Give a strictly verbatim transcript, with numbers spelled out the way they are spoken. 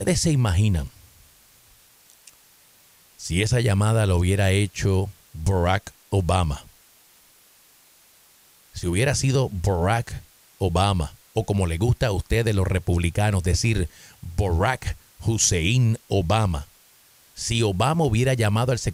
¿Ustedes se imaginan si esa llamada la hubiera hecho Barack Obama? Si hubiera sido Barack Obama, o como le gusta a ustedes los republicanos decir Barack Hussein Obama. Si Obama hubiera llamado al,